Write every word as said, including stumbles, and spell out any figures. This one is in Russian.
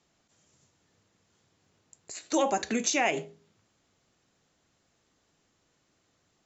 стоп отключай